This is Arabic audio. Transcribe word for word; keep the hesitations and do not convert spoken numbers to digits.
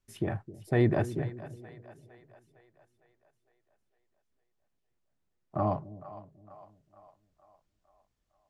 آسيا، سيد آسيا. اه.